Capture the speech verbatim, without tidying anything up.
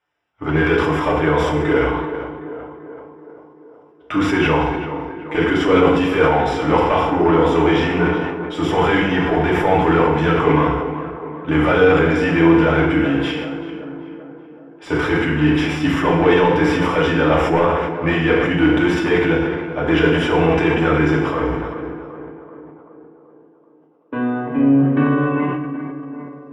venait d'être frappé en son cœur. Tous ces gens, quelles que soient leurs différences, leurs parcours, leurs origines, se sont réunis pour défendre leur bien commun, les valeurs et les idéaux de la République. Cette République, si flamboyante et si fragile à la fois, née il y a plus de deux siècles, a déjà dû surmonter bien des épreuves.